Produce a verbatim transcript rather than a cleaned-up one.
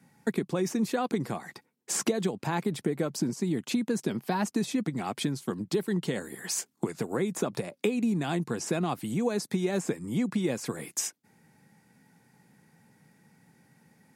Marketplace and shopping cart. Schedule package pickups and see your cheapest and fastest shipping options from different carriers with rates up to eighty-nine percent off U S P S and U P S rates.